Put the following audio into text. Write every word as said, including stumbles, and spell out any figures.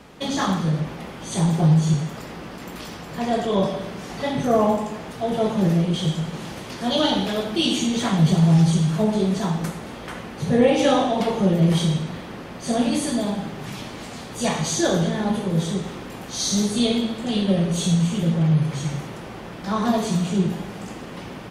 天上的相关性，它叫做 temporal autocorrelation。那另外我们叫做地区上的相关性，空间上的 spatial autocorrelation。什么意思呢？假设我现在要做的是时间跟一个人情绪的关联性，然后他的情绪